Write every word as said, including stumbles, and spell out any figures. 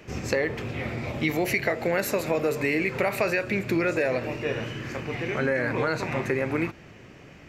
certo? E vou ficar com essas rodas dele pra fazer a pintura dela. Olha, mano, essa ponteirinha é bonita.